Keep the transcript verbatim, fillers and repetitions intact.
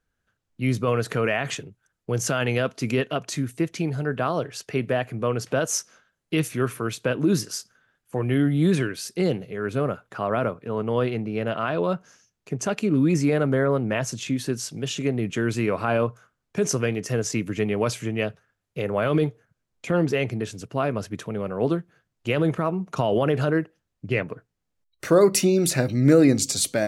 Use bonus code ACTION when signing up to get up to fifteen hundred dollars paid back in bonus bets if your first bet loses. For new users in Arizona, Colorado, Illinois, Indiana, Iowa, Kentucky, Louisiana, Maryland, Massachusetts, Michigan, New Jersey, Ohio, Pennsylvania, Tennessee, Virginia, West Virginia, and Wyoming. Terms and conditions apply. Must be twenty-one or older. Gambling problem? Call one eight hundred gambler. Pro teams have millions to spend,